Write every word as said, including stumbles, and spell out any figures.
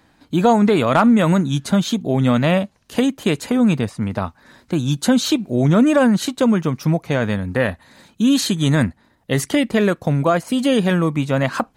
이 가운데 열한 명은 이천십오 년에 케이티에 채용이 됐습니다. 근데 이천십오 년이라는 시점을 좀 주목해야 되는데 이 시기는 에스케이텔레콤과 씨제이헬로비전의 합